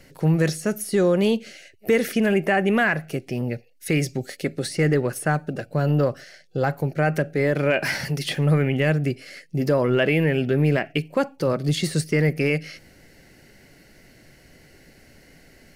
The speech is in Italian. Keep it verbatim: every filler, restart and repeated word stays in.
conversazioni per finalità di marketing. Facebook, che possiede WhatsApp da quando l'ha comprata per diciannove miliardi di dollari nel duemilaquattordici, sostiene che